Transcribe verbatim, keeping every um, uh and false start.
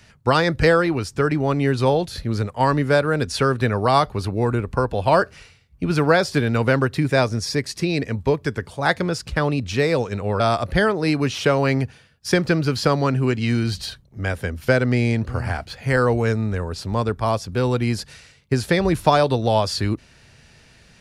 Brian Perry was thirty-one years old. He was an Army veteran, had served in Iraq, was awarded a Purple Heart. He was arrested in November two thousand sixteen and booked at the Clackamas County Jail in Oregon. Uh, apparently was showing symptoms of someone who had used methamphetamine, perhaps heroin. There were some other possibilities. His family filed a lawsuit.